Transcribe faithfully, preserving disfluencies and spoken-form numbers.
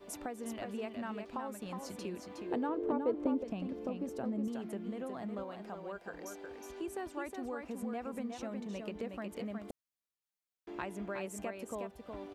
President of the Economic Policy Institute, a nonprofit think tank focused on the needs of middle and low-income workers. He says right to work has never been shown to make a difference in employment. Eisenbray is skeptical.